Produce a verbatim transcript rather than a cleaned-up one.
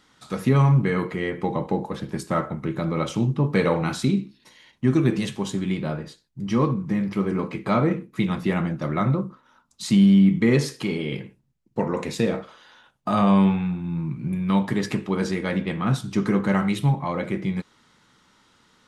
situación, veo que poco a poco se te está complicando el asunto, pero aún así, yo creo que tienes posibilidades. Yo, dentro de lo que cabe, financieramente hablando, si ves que, por lo que sea, am, no crees que puedas llegar y demás, yo creo que ahora mismo, ahora que tienes